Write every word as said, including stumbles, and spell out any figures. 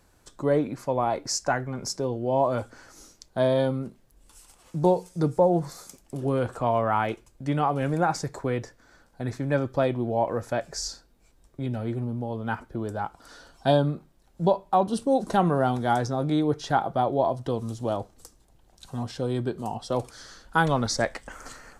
It's great for like stagnant still water. Um, but they both work all right. Do you know what I mean? I mean, that's a quid. And if you've never played with water effects, you know, you're going to be more than happy with that. Um, but I'll just move the camera around, guys, and I'll give you a chat about what I've done as well. And I'll show you a bit more. So hang on a sec.